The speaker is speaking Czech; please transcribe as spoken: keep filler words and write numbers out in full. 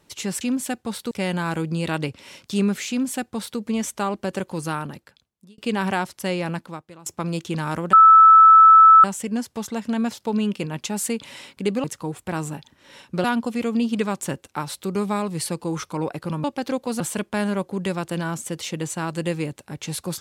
Českým se postupně Národní rady. Tím vším se postupně stal Petr Kozánek. Díky nahrávce Jana Kvapila z Paměti národa si dnes poslechneme vzpomínky na časy, kdy byl lidskou v Praze. Byl Jánkovi rovných dvacet a studoval Vysokou školu ekonomie. Petru Kozánek srpen roku devatenáct set šedesát devět a Československo